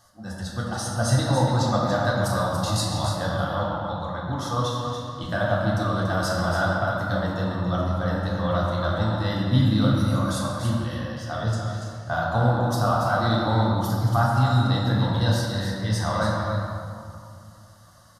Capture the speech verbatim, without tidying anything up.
Después, la serie como próxima pilar te ha costado muchísimo hacerla, ¿no? Con pocos recursos y cada capítulo de cada semana prácticamente en un lugar diferente geográficamente. El vídeo, el vídeo es horrible, ¿sabes? Uh, ¿Cómo me gusta la radio y cómo me gusta? Qué fácil, entre comillas, es, es ahora